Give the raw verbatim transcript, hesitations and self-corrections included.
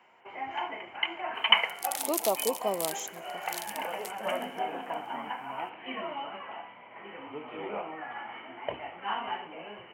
Кто такой Калашников?